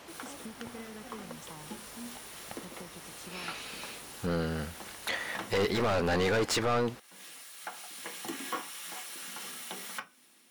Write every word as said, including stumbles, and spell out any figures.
うん。え、今何が一番